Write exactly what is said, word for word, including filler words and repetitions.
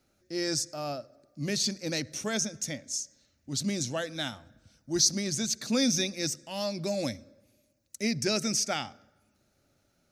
is uh, mentioned in a present tense, which means right now, which means this cleansing is ongoing. It doesn't stop.